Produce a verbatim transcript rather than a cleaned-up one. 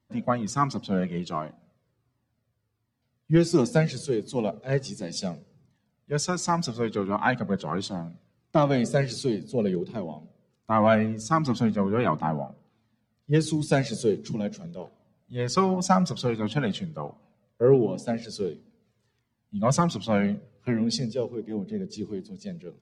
啲關於三十歲嘅記載。約瑟三十歲做了埃及宰相，約瑟三十歲做咗埃及嘅宰相。大衛三十歲做了猶太王，大衛三十歲做咗猶大王。耶穌三十歲出來傳道，耶穌三十歲就出嚟傳道。而我三十歲，而我三十歲，很榮幸教會給我這個機會做見證。